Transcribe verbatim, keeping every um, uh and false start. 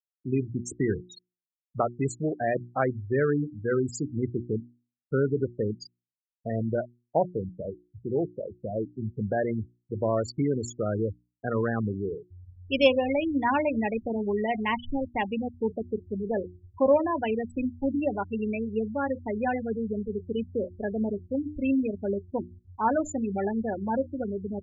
lived experience, but this will add a very, very significant further defence and uh, offence, I should also say, in combating the virus here in Australia and around the world. இதேவேளை நாளை நடைபெறவுள்ள national cabinet கூட்டத்திற்கு முதல் corona வைரஸின் புதிய வகையினை எவ்வாறு கையாளுவது என்பது குறித்து பிரதமருக்கும் பிரீமியர்களுக்கும் ஆலோசனை வழங்க மருத்துவ நிபுணர்